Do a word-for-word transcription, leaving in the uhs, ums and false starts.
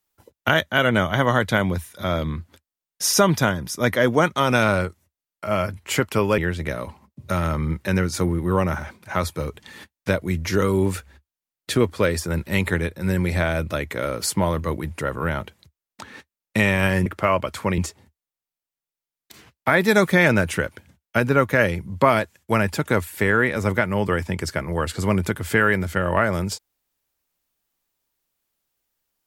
I, I don't know. I have a hard time with um, sometimes. Like I went on a, a trip to Lake years ago, um, and there was so we, we were on a houseboat that we drove to a place and then anchored it, and then we had like a smaller boat we'd drive around. And paddle about twenty. I did okay on that trip. I did okay, but when I took a ferry, as I've gotten older, I think it's gotten worse because when I took a ferry in the Faroe Islands.